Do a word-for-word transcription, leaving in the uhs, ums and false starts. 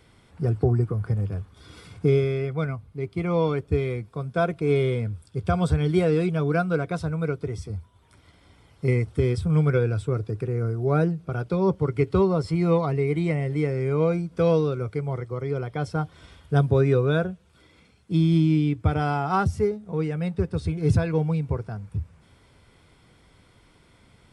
y al público en general. Eh, bueno, les quiero este, contar que estamos en el día de hoy inaugurando la casa número trece. Este, es un número de la suerte, creo, igual para todos, porque todo ha sido alegría en el día de hoy. Todos los que hemos recorrido la casa la han podido ver. Y para A C E, obviamente, esto es algo muy importante.